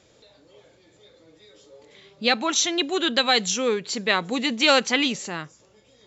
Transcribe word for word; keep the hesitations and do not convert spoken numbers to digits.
Я больше не буду давать джой у тебя будет делать алиса